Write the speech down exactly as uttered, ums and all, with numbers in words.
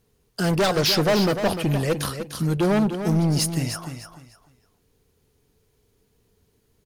Un garde à cheval m'apporte une lettre qui me demande au ministère.